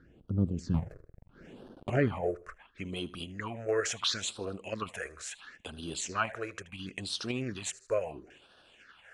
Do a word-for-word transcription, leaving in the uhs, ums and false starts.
Another said, I hope he may be no more successful in other things than he is likely to be in stringing this bow.